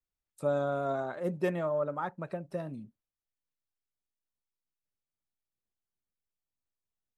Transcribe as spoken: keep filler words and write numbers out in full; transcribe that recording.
فايه الدنيا ولا معاك مكان تاني؟